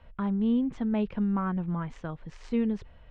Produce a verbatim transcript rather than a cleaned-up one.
I mean to make a man of myself as soon as